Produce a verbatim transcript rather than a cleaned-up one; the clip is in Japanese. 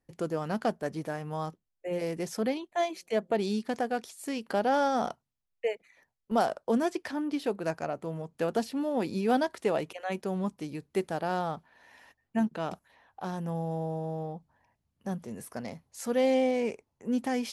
ネットではなかった時代もあって、で、それに対してやっぱり言い方がきついから、で、まあ、同じ管理職だからと思って、私も言わなくてはいけないと思って言ってたら、なんか、あのーなんていうんですかね、それに対し